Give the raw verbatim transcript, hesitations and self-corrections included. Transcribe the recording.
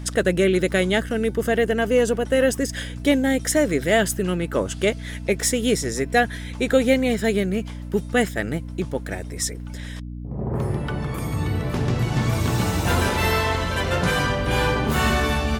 Καταγγέλει η δεκαεννιάχρονη που φέρεται να βίαζε ο πατέρας της και να εξέδιδε αστυνομικός και εξηγήσεις ζητά η οικογένεια ηθαγενή που πέθανε υποκράτηση.